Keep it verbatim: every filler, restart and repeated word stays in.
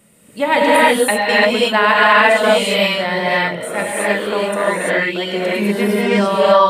Yeah, just, I think with that, and sexual, like, it didn't feel